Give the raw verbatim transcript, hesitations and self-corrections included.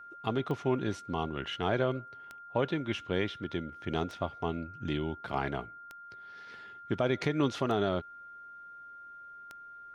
Am Mikrofon ist Manuel Schneider, heute im Gespräch mit dem Finanzfachmann Leo Greiner. Wir beide kennen uns von einer